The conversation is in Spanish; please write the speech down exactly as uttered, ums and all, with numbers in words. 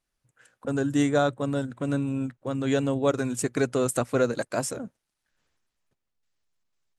Cuando él diga, cuando, él- cuando, él- cuando ya no guarden el secreto, está fuera de la casa.